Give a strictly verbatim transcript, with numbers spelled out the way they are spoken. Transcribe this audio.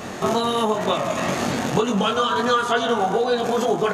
Allahu Akbar. Boleh banyak dengar saya tu. Orang yang kosong.